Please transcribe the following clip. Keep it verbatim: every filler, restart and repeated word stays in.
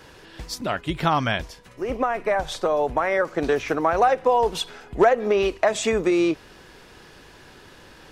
Snarky comment. Leave my gas stove, my air conditioner, my light bulbs, red meat, S U V.